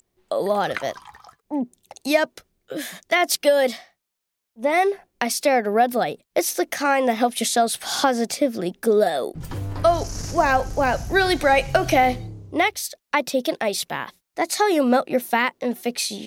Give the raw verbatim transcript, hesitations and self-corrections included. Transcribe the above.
A lot of it. Yep, that's good. Then I stare at a red light. It's the kind that helps your cells positively glow. Oh, wow, wow, really bright, okay. Next, I take an ice bath. That's how you melt your fat and fix